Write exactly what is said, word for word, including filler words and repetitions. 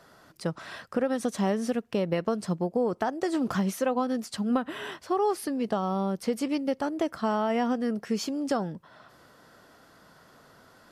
그러면서 자연스럽게 매번 저보고 딴 데 좀 가 있으라고 하는데 정말 서러웠습니다. 제 집인데 딴 데 가야 하는 그 심정.